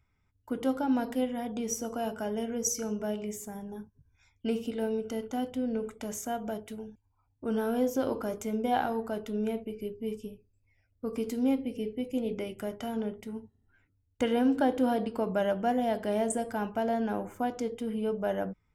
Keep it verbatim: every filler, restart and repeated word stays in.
Kutoka Makere hadi soko ya Kalero sio mbali sana. Ni kilomita tatu nukta saba tu. Unaweza ukatembea au ukatumia pikipiki. Ukitumia pikipiki ni dakika tano tu. Teremka tu hadi kwa barabara ya Gayaza Kampala na ufuate tu hiyo barabara.